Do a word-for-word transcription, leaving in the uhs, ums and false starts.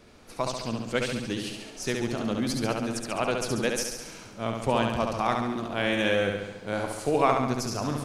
fast schon wöchentlich sehr gute Analysen. Wir hatten jetzt gerade zuletzt äh, vor ein paar Tagen eine äh, hervorragende Zusammenfassung